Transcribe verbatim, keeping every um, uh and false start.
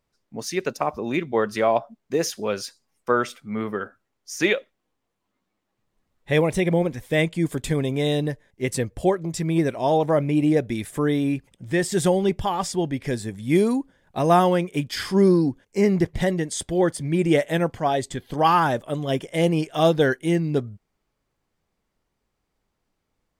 We'll see you at the top of the leaderboards, y'all. This was First Mover. See ya. Hey, I want to take a moment to thank you for tuning in. It's important to me that all of our media be free. This is only possible because of you allowing a true independent sports media enterprise to thrive unlike any other in the